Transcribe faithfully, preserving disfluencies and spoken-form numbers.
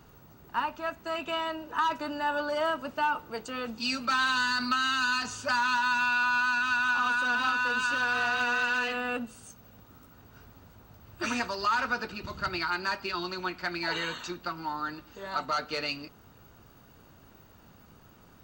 I kept thinking I could never live without Richard. You by my side. Also health insurance. And we have a lot of other people coming out. I'm not the only one coming out here to toot the horn yeah. about getting